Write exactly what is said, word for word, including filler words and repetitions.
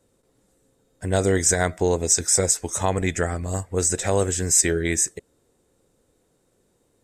Another example of a successful comedy drama was the television series "It".